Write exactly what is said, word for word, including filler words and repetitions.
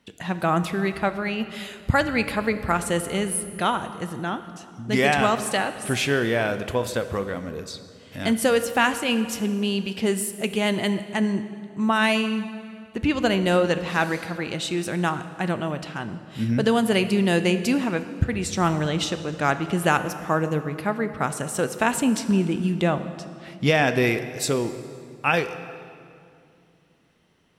have gone through recovery. Part of the recovery process is God, is it not? Like yeah, the twelve steps? For sure, yeah. The twelve-step program it is. Yeah. And so it's fascinating to me because, again, and and my... the people that I know that have had recovery issues are not, I don't know a ton, mm-hmm. but the ones that I do know, they do have a pretty strong relationship with God because that was part of the recovery process. So it's fascinating to me that you don't. Yeah, they, so I,